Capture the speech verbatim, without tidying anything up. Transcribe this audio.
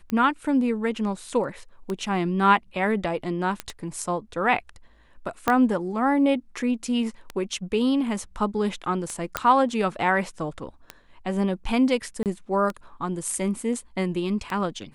not from the original source, which I am not erudite enough to consult direct, but from the learned treatise which Bain has published on the psychology of Aristotle, as an appendix to his work on the senses and the intelligence.